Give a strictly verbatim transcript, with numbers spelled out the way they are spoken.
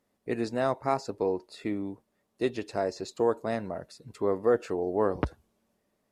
It is now possible to digitize historic landmarks into a virtual world.